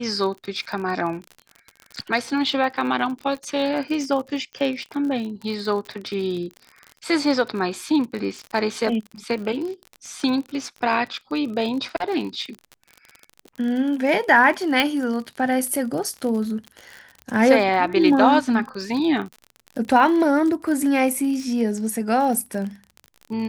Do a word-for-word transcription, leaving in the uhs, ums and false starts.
risoto de camarão. Mas se não tiver camarão, pode ser risoto de queijo também. Risoto de... Esses risotos mais simples, parecia Sim. ser bem simples, prático e bem diferente. Hum, verdade, né? Risoto parece ser gostoso. Ai, Você eu é tô habilidosa na amando. cozinha? Eu tô amando cozinhar esses dias. Você gosta?